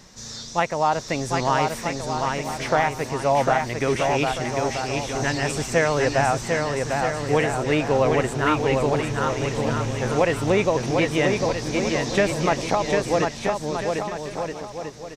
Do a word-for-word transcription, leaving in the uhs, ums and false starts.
Like a lot of things in life, things in life, traffic is all about negotiation, negotiation, not necessarily about what is legal or what is not legal, what is not legal. Because what is legal can get you in just as much trouble as what is